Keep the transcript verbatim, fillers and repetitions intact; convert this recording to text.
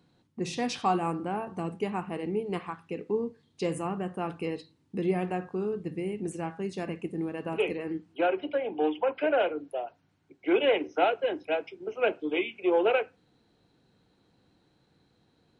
Di şeş xalan de Dadgeha Herêmî neheq kir û ceza betal kir. Biryar da ku divê Mizraqî carekî din were dadkirin. Yargıtay'ın bozma kararında göre zaten Selçuk Mızrak ile ilgili olarak